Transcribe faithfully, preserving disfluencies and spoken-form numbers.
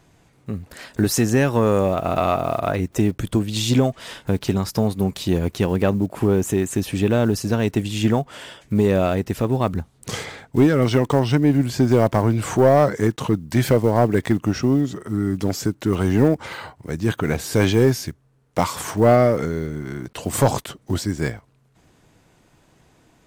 Le Césaire euh, a, a été plutôt vigilant, euh, qui est l'instance donc qui, euh, qui regarde beaucoup euh, ces, ces sujets-là. Le Césaire a été vigilant, mais euh, a été favorable. Oui, alors j'ai encore jamais vu le Césaire, à part une fois, être défavorable à quelque chose euh, dans cette région. On va dire que la sagesse est parfois euh, trop forte au Césaire.